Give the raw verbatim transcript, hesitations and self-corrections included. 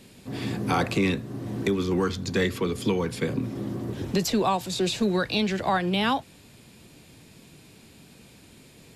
I can't, it was the worst day for the Floyd family. The two officers who were injured are now